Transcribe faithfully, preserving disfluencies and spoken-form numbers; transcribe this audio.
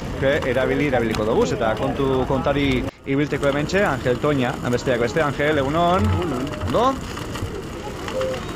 erabili erabiliko dugu, eta kontu kontari ibilteko hementxe, Angel Toña, besteak beste, Angel, egunon. Ondo?